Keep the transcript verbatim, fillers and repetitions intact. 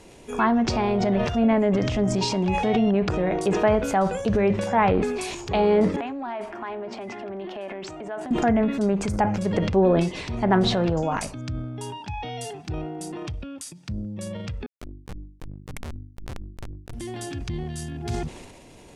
Climate change and the clean energy transition, including nuclear, is by itself a great prize, and FameLive Climate Change Communicators is also important for me to stop with the bullying, and I'm showing you why.